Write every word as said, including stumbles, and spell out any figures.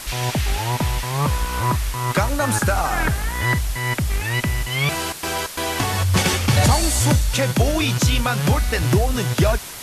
Gangnam Style. 성숙해 보이지만 놀 땐 노는 여